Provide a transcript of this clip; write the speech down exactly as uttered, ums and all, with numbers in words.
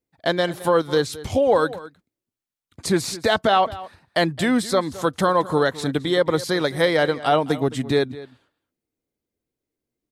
And then for this Porg to step out and do some fraternal correction, to be able to say, like, hey, I don't I don't think what you did